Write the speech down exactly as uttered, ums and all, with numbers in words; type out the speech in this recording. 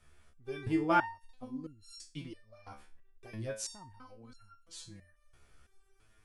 Then he laughed, a loose, idiot laugh, that yet somehow was half a sneer.